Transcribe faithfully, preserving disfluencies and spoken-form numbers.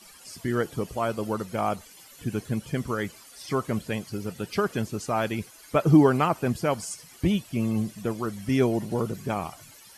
Spirit to apply the Word of God to the contemporary circumstances of the church and society, but who are not themselves speaking the revealed Word of God.